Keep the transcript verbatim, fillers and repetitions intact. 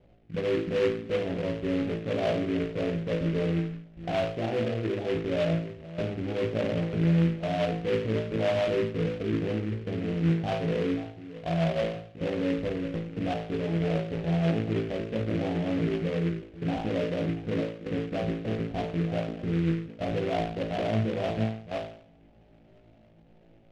They, they, they don't want them to put out new songs every day. Uh, Saturday night, uh, and more coming up today. Uh, they pushed it all out to eight women and top of the eight. Uh, and they played to not sit over there. So, uh, this is like second one on today. And I feel like that was pretty, that was pretty popular. Uh, they lost, uh, they lost.